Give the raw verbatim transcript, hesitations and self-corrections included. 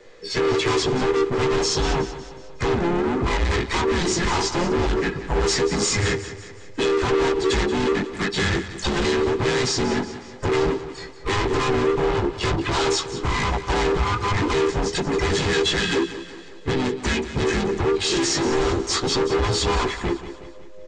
Se tivesse uma recomendação, como a reservação da você tem que ser muito de vida, porque também eu conheço, né? Que eu faço com muita gente, ele tem que viver pouquíssimo, com seu filosófico.